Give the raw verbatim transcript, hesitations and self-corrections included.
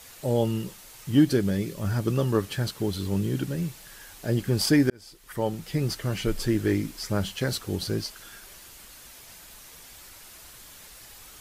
on Udemy. I have a number of chess courses on Udemy, and you can see this from King's Crusher T V slash chess courses.